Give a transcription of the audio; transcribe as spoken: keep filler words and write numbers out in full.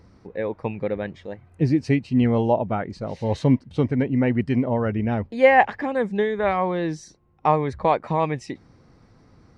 it'll come good eventually. Is it teaching you a lot about yourself, or some, something that you maybe didn't already know? Yeah, I kind of knew that I was I was quite calm in